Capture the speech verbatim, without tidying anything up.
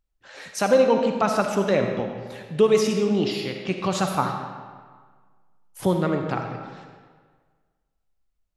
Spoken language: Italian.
Sapere con chi passa il suo tempo, dove si riunisce, che cosa fa. Fondamentale.